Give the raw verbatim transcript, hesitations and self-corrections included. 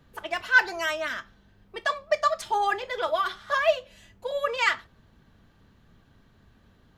ศักยภาพยังไงอะไม่ต้องไม่ต้องโชว์นิดนึงหรอว่าเฮ้ยกูเนี่ย